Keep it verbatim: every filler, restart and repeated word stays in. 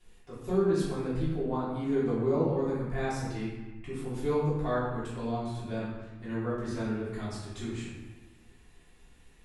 The third is when the people want either the will or the capacity to fulfill the part which belongs to them in a representative constitution.